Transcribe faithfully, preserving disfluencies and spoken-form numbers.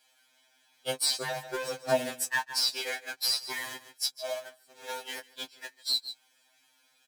It swept through the planet's atmosphere and obscured its more familiar features.